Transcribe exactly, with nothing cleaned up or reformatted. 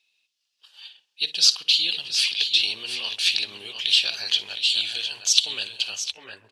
Wir diskutieren viele Themen und viele mögliche alternative Instrumente.